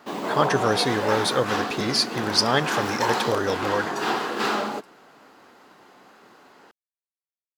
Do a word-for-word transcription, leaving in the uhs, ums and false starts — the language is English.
Controversy arose over the piece. He resigned from the editorial board.